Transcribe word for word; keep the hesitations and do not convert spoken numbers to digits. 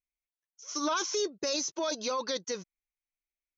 Fluffy baseball yogurt